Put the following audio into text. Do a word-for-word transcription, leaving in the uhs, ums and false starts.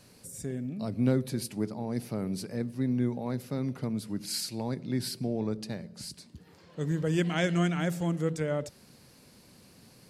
Sin. I've noticed with iPhones, every new iPhone comes with slightly smaller text. Irgendwie bei jedem neuen iPhone wird der